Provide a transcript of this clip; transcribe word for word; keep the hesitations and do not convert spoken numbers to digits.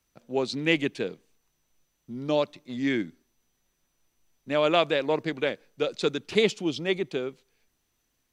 was negative, not you. Now, I love that. A lot of people don't. The, so the test was negative.